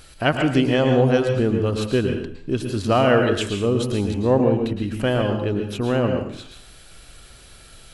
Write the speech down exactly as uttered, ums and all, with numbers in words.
After the animal has been thus fitted, its desire is for those things normally to be found in its surroundings.